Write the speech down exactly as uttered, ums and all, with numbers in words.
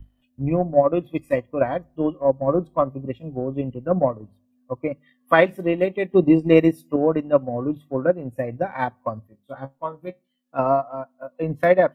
new modules which Sitecore adds, those uh, modules configuration goes into the modules. Okay, files related to this layer is stored in the modules folder inside the app config. So app config uh, uh, inside app